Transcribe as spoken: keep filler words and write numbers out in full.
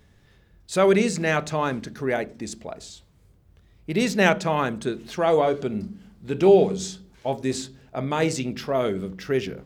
So it is now time to create this place. It is now time to throw open the doors of this amazing trove of treasure.